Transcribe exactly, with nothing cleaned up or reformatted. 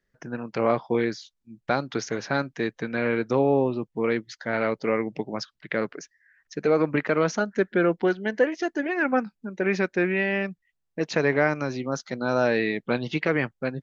tener un trabajo es un tanto estresante, tener dos o por ahí buscar a otro algo un poco más complicado, pues se te va a complicar bastante, pero pues mentalízate bien, hermano, mentalízate bien, échale ganas y más que nada eh, planifica bien, planifica